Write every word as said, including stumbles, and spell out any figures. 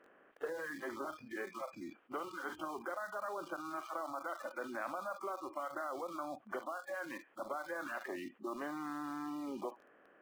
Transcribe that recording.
exactly exactly don to gara gara wancan nasara ma da kadan ne amma na plato fa da wannan gaba daya ne gaba daya ne aka yi domin